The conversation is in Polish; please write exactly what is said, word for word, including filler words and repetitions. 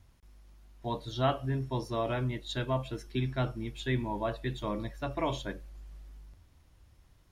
"Pod żadnym pozorem nie trzeba przez kilka dni przyjmować wieczornych zaproszeń."